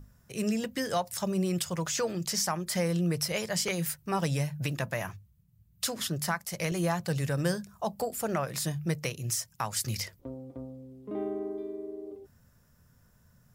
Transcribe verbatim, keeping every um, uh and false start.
En lille bid op fra min introduktion til samtalen med teaterchef Maria Vinterberg. Tusind tak til alle jer, der lytter med, og god fornøjelse med dagens afsnit.